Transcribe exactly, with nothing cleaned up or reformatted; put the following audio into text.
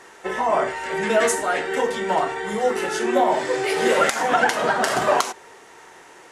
Hard, it melts like Pokemon, we all catch them all. Yeah.